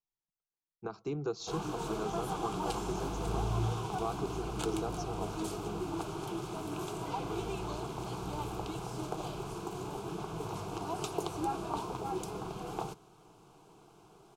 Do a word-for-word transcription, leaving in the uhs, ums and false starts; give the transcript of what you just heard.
Nachdem das Schiff auf einer Sandbank aufgesetzt war, wartete die Besatzung auf den Ton.